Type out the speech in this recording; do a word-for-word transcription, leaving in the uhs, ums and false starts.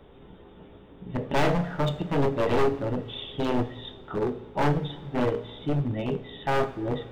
The private hospital operator has scope owns the Sydney South West